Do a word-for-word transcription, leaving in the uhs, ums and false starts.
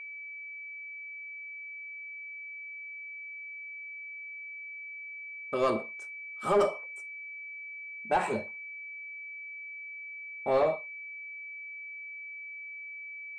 غلط. غلط. بحلم. اه.